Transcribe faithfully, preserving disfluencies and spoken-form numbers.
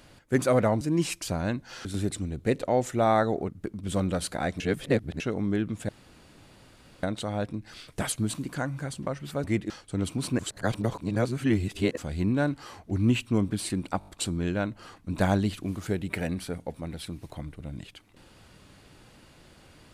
Wenn es aber darum sie nicht zahlen, ist es jetzt nur eine Bettauflage und besonders geeignet, um Milben fernzuhalten, das müssen die Krankenkassen beispielsweise geht, sondern es muss eine noch so viel verhindern und nicht nur ein bisschen abzumildern. Und da liegt ungefähr die Grenze, ob man das bekommt oder nicht.